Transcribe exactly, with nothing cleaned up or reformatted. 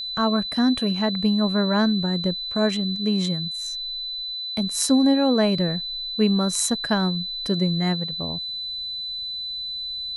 our country had been overrun by the Prussian legions, and sooner or later we must succumb to the inevitable.